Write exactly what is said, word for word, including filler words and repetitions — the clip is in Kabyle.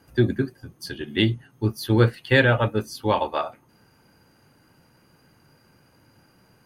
Tugdudt tettlelli, ur tettwafk ara ad teswaɣḍar.